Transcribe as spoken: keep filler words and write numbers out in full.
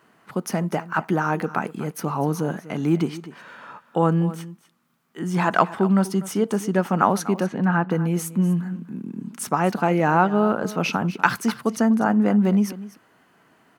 Prozent der Ablage bei ihr zu Hause erledigt. Und sie hat auch prognostiziert, dass sie davon ausgeht, dass innerhalb der nächsten zwei, drei Jahre es wahrscheinlich achtzig Prozent sein werden, wenn nicht